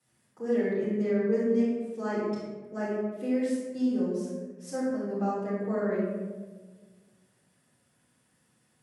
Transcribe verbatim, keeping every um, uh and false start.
glittered in their rhythmic flight like fierce eagles circling about their quarry.